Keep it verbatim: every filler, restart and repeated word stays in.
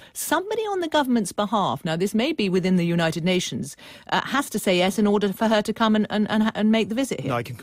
Somebody on the government's behalf, now this may be within the United Nations, uh, has to say yes in order for her to come and, and, and, and make the visit here. No, I can